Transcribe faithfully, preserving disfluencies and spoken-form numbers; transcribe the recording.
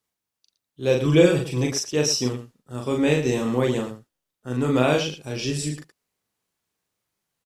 La douleur est une expiation, un remède et un moyen, un hommage à Jésus.